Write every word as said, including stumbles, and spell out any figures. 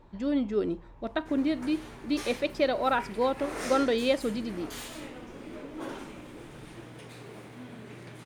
joni joni o takkodirɗi ɗi e feccere oras goto gonɗo yeeso ɗiɗi ɗi